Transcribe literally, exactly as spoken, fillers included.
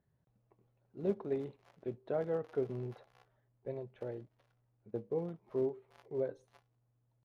Luckily, the dagger couldn't penetrate the bulletproof vest.